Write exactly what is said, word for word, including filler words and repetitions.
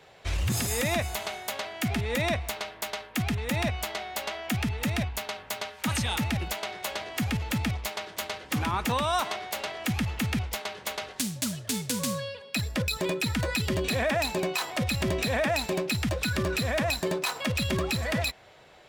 আচ্ছা না তো